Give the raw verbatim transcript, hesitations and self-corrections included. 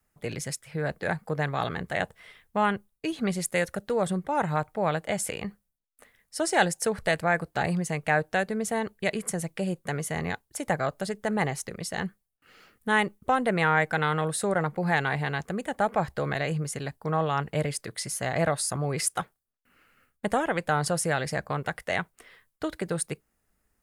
ammatillisesti hyötyä, kuten valmentajat, vaan ihmisistä, jotka tuo sun parhaat puolet esiin. Sosiaaliset suhteet vaikuttaa ihmisen käyttäytymiseen ja itsensä kehittämiseen ja sitä kautta sitten menestymiseen. Näin pandemia-aikana on ollut suurena puheenaiheena, että mitä tapahtuu meille ihmisille, kun ollaan eristyksissä ja erossa muista. Me tarvitaan sosiaalisia kontakteja. Tutkitusti